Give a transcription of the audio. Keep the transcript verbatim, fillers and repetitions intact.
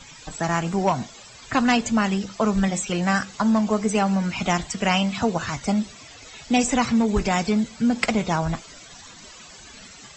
أصراريبوهم كم نايت مالي أروب ملسيلنا أمن قوغزياو من محدار تقراين حوحاتن نايسراح مودادن مكدداونا